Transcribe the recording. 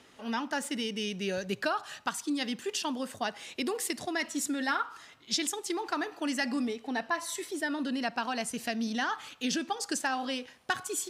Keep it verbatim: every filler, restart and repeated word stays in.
On a entassé des, des, des, des corps parce qu'il n'y avait plus de chambre froide. Et donc ces traumatismes-là, j'ai le sentiment quand même qu'on les a gommés, qu'on n'a pas suffisamment donné la parole à ces familles-là. Et je pense que ça aurait participé